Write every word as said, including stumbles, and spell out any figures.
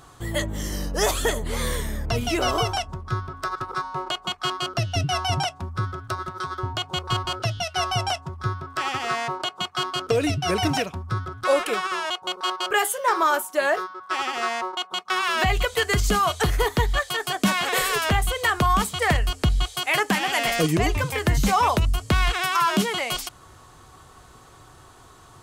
అయ్యో తోలి వెల్కమ్ చేయరా okay Prasanna master welcome to the show Prasanna master ఎడ తన తన వెల్కమ్ టు ది షో